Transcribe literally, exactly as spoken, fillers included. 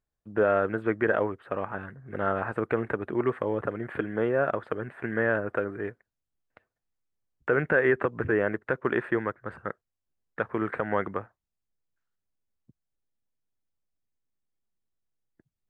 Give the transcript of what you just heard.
ده بنسبة كبيرة قوي بصراحة، يعني من على حسب الكلام اللي انت بتقوله فهو ثمانين في المية او سبعين في المية تغذية. طب انت ايه، طب بت- يعني بتاكل ايه في يومك مثلا؟ بتاكل كام وجبة؟